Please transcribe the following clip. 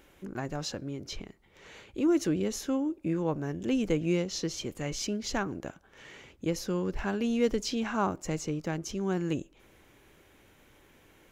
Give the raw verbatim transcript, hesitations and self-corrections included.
来到神面前。因为主耶稣与我们立的约是写在心上的，耶稣他立约的记号在这一段经文里，